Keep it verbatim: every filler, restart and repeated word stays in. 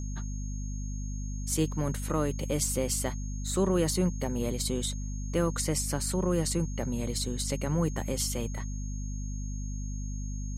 Sigmund Freud esseessä Suru ja synkkämielisyys, teoksessa Suru ja synkkämielisyys sekä muita esseitä